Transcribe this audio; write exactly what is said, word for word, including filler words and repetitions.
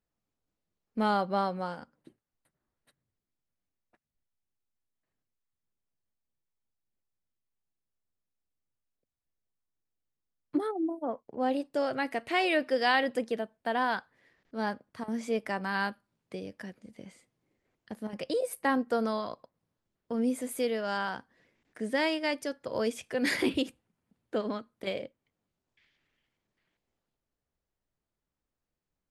まあまあまあ。まあまあ、割となんか体力がある時だったら、まあ楽しいかなっていう感じです。あとなんかインスタントのお味噌汁は具材がちょっと美味しくないと思って。